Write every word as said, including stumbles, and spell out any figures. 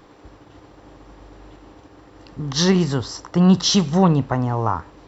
джизус ты ничего не поняла